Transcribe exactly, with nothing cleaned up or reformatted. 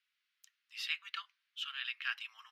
Di seguito sono elencati i monumenti